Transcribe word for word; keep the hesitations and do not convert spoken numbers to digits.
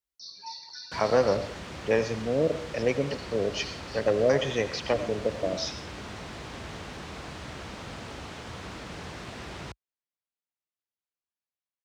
However, there is a more elegant approach that avoids the extra build-up pass.